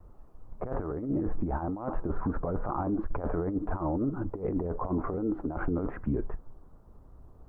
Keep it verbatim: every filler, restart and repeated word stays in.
Kettering ist die Heimat des Fußballvereins Kettering Town, der in der Conference National spielt.